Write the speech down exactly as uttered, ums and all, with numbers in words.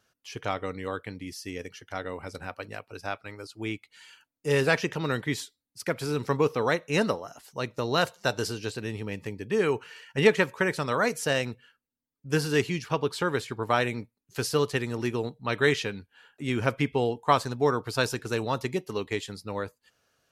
Chicago, New York, and D C. I think Chicago hasn't happened yet, but it's happening this week, is actually coming to increase skepticism from both the right and the left. Like the left, that this is just an inhumane thing to do. And you actually have critics on the right saying, this is a huge public service you're providing, facilitating illegal migration. You have people crossing the border precisely because they want to get to locations north.